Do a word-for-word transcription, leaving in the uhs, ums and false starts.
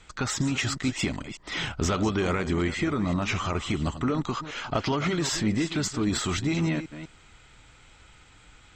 космической темой. За годы радиоэфира на наших архивных пленках отложились свидетельства и суждения